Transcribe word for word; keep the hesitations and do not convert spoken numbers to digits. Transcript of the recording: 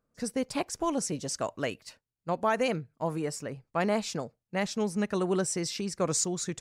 because their tax policy just got leaked. Not by them, obviously, by National. National's Nicola Willis says she's got a source who